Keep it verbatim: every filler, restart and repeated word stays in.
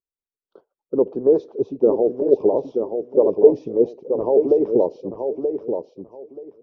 Een optimist ziet een half vol glas, terwijl een pessimist een half leeg glas ziet.